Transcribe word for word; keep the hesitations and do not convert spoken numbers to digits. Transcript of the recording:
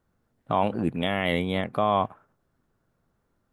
ท้องอืดง่ายอะไรเงี้ยก็